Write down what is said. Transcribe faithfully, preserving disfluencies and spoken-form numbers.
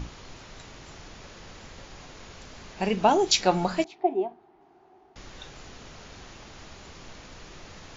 Рыбалочка в Махачкале.